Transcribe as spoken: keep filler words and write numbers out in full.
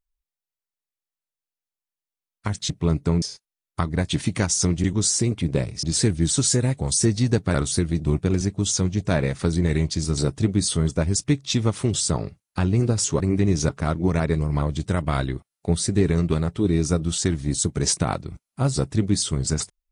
Arte plantões. A gratificação de artigo cento e dez de serviço será concedida para o servidor pela execução de tarefas inerentes às atribuições da respectiva função, além da sua indenização carga horária normal de trabalho, considerando a natureza do serviço prestado, as atribuições extra